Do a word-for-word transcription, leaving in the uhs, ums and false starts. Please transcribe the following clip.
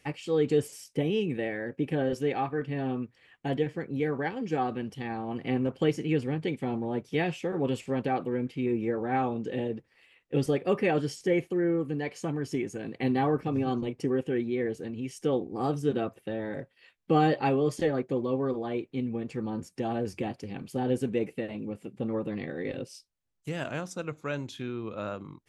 actually just staying there because they offered him a different year-round job in town, and the place that he was renting from were like, yeah, sure, we'll just rent out the room to you year-round. And it was like, okay, I'll just stay through the next summer season. And now we're coming on like two or three years, and he still loves it up there. But I will say, like, the lower light in winter months does get to him. So that is a big thing with the northern areas. Yeah, I also had a friend who um,